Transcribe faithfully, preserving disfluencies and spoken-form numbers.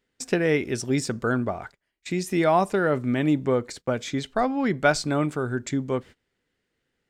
Today is Lisa Birnbach. She's the author of many books, but she's probably best known for her two books,